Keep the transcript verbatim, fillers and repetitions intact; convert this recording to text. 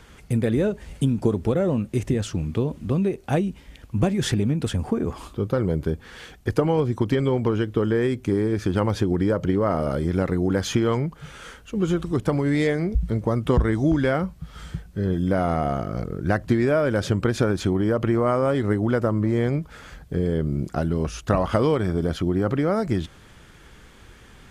En realidad incorporaron este asunto donde hay varios elementos en juego. Totalmente. Estamos discutiendo un proyecto de ley que se llama seguridad privada y es la regulación. Es un proyecto que está muy bien en cuanto regula eh, la, la actividad de las empresas de seguridad privada y regula también eh, a los trabajadores de la seguridad privada que